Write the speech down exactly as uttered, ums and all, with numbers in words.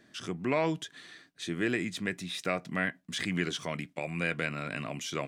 is gebloot. Ze willen iets met die stad, maar misschien willen ze gewoon die panden hebben en, en Amsterdam